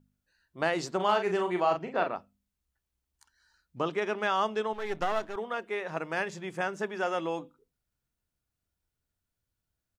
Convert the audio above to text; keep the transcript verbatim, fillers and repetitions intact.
मैं इज्तिमा के दिनों की बात नहीं कर रहा, बल्कि अगर मैं आम दिनों में ये दावा करूं ना कि हरमैन शरीफैन से भी ज्यादा लोग